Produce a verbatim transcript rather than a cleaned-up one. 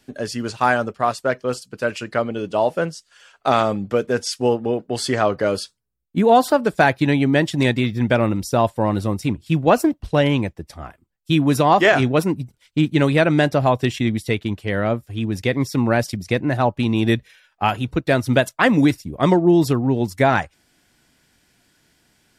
as he was high on the prospect list to potentially come into the Dolphins. Um, but that's we'll, we'll we'll see how it goes. You also have the fact, you know, you mentioned the idea he didn't bet on himself or on his own team. He wasn't playing at the time. He was off. Yeah. He wasn't. He, you know, he had a mental health issue he was taking care of. He was getting some rest. He was getting the help he needed. Uh, he put down some bets. I'm with you. I'm a rules are rules guy.